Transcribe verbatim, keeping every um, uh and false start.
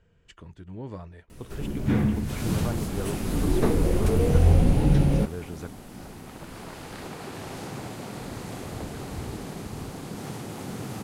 kontynuowany. Podkreślił, że utrzymywanie dialogu z Rosją zależy za...